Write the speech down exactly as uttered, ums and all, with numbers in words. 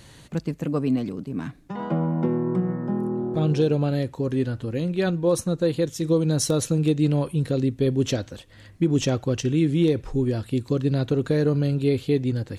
protiv trgovine ljudima. Panđe Romane koordinator Engjan, Bosnata i Hercegovina saslengedino inkalipe bučatar. Bi bučako ačili vije puvjak i koordinator Kajro Menge hedinata